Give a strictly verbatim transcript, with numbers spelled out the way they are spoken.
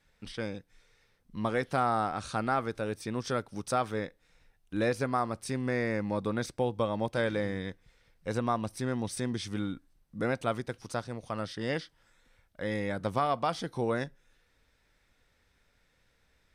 שמראה את ההכנה ואת הרצינות של הקבוצה, ולאיזה מאמצים מועדוני ספורט ברמות האלה, איזה מאמצים הם עושים בשביל באמת להביא את הקבוצה הכי מוכנה שיש. הדבר הבא שקורה,